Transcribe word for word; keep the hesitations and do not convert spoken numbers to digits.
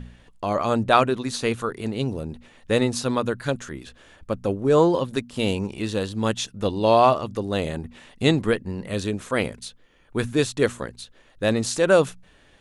are undoubtedly safer in England than in some other countries, but the will of the king is as much the law of the land in Britain as in France, with this difference, that instead of